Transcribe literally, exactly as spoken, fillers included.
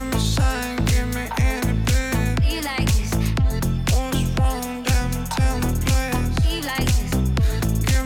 Sign, give me any bed. You like this? What's wrong? Damn, tell me please. You like this?